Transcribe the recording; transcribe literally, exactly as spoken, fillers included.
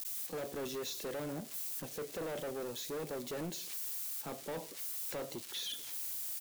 La progesterona afecta la regulació dels gens apoptòtics.